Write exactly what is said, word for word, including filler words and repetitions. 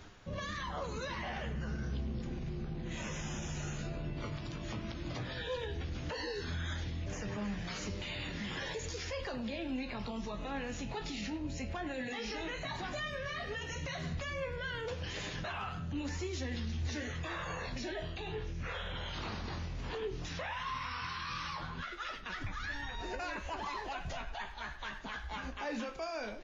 C'est pas... C'est... Qu'est-ce qu'il fait comme game, lui, quand on le voit pas, là? C'est quoi qu'il joue? C'est quoi le, le jeu? Je le déteste tellement! Je le déteste tellement! Ah, moi aussi, je... Je... Je le... Hey, j'ai peur!